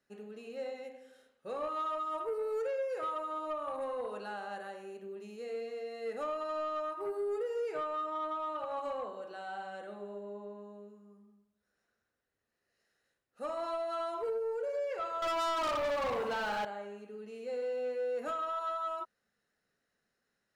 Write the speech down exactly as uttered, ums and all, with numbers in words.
Irulie, oh, uri, oh, la, la, irulie, oh, uri, oh, la, ro. Oh, uri, oh, la, la, irulie.